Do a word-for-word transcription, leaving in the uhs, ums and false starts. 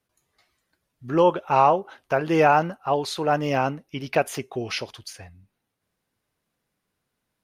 Blog hau taldean auzolanean elikatzeko sortu zen.